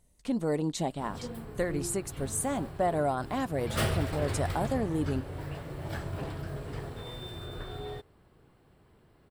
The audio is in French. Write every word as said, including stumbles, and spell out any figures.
Converting checkout. thirty-six percent better on average compared to other leading